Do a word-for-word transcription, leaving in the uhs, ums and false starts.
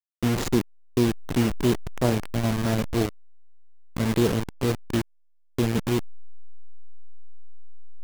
music to debate five dengan my O, and they entered it in it